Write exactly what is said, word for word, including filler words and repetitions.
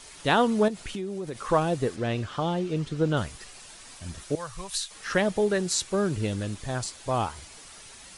Down went Pew with a cry that rang high into the night, and the four hoofs trampled and spurned him and passed by.